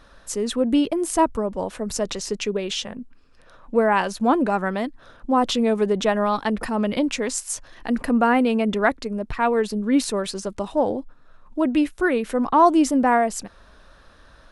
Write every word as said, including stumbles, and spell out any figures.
would be inseparable from such a situation, whereas one government, watching over the general and common interests and combining and directing the powers and resources of the whole, would be free from all these embarrassments.